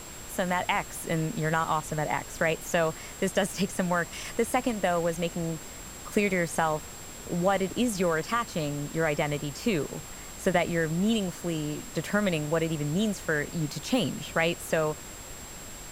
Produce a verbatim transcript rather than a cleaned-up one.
at X, and you're not awesome at X, right? So this does take some work. The second, though, was making clear to yourself what it is you're attaching your identity to, so that you're meaningfully determining what it even means for you to change, right? So